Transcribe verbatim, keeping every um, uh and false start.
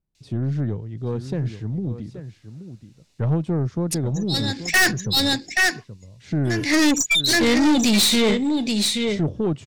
其实是有一个现实目的的。然后就是说这个目的是什么？是那他的现实目的是目的是是获取